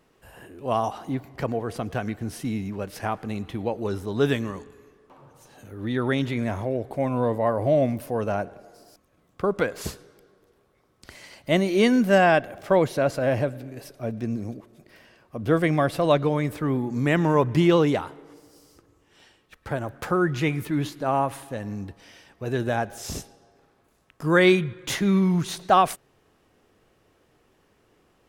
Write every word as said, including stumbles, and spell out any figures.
Well, you can come over sometime, you can see what's happening to what was the living room. Rearranging the whole corner of our home for that purpose. And in that process, I have I've been observing Marcella going through memorabilia, kind of purging through stuff, and whether that's grade two stuff,